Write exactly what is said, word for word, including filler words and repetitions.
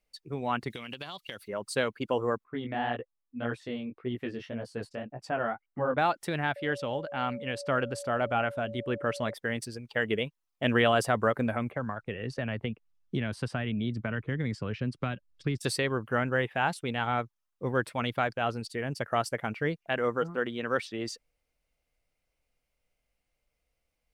who want to go into the healthcare field. So people who are pre-med, nursing, pre-physician assistant, et cetera. We're about two and a half years old. Um, you know, started the startup out of uh, deeply personal experiences in caregiving and realized how broken the home care market is. And I think, you know, society needs better caregiving solutions, but pleased to say we've grown very fast. We now have over twenty-five thousand students across the country at over thirty universities.